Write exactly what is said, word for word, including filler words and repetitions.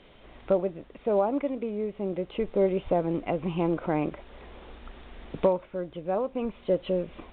But with so I'm going to be using the two thirty-seven as a hand crank, both for developing stitches